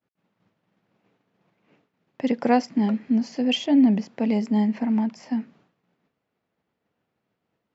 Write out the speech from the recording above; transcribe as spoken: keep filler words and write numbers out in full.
прекрасная но совершенно бесполезная информация